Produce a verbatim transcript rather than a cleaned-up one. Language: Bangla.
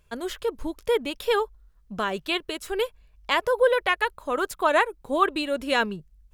মানুষকে ভুগতে দেখেও বাইকের পেছনে এতগুলো টাকা খরচ করার ঘোর বিরোধী আমি।